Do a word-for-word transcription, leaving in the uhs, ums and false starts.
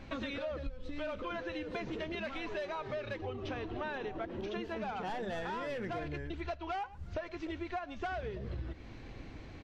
Seguidor, pero tú eres el imbécil de mierda que dice G, perre, concha de tu madre. ¿Para qué chucha dice G? ¿Sabes qué significa tu G? ¿Sabes qué significa? Ni sabes.